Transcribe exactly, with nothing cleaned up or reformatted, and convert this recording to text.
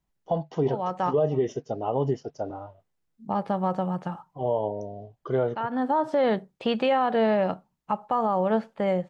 펌프 어, 이렇게 두 맞아. 가지가 있었잖아. 나눠져 있었잖아. 맞아, 맞아, 맞아. 어, 그래가지고, 나는 사실 디디알을 아빠가 어렸을 때